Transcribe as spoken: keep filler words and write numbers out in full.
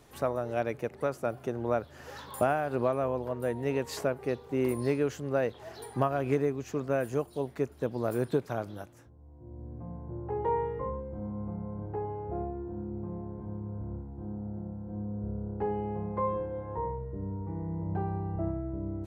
салганга аракет кылабыз. Анткени булар баары бала болгондой эмнеге тыштап кетти, эмнеге ушундай мага керек учурда жок болуп кетти, булар өтө таарынат.